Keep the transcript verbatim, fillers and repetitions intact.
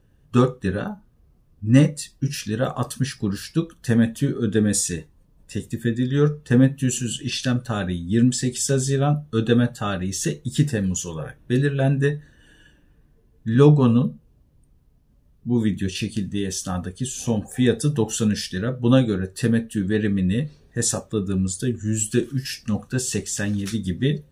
dört lira, net üç lira altmış kuruşluk temettü ödemesi teklif ediliyor. Temettüsüz işlem tarihi yirmi sekiz Haziran, ödeme tarihi ise iki Temmuz olarak belirlendi. Logonun bu video çekildiği esnadaki son fiyatı doksan üç lira. Buna göre temettü verimini hesapladığımızda yüzde üç virgül seksen yedi gibi